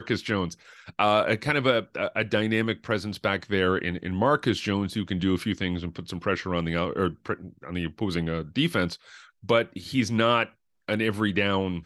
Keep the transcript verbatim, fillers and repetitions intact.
Marcus Jones, uh, a kind of a, a dynamic presence back there in, in Marcus Jones, who can do a few things and put some pressure on the or on the opposing uh, defense, but he's not an every down